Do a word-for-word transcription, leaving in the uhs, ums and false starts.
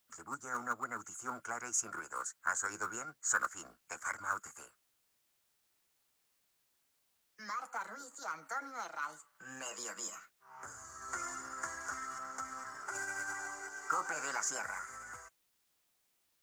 Atribuye a una buena audición clara y sin ruidos. ¿Has oído bien? Sonofin, de Pharma O T C. Marta Ruiz y Antonio Herraiz. Mediodía. Cope de la Sierra.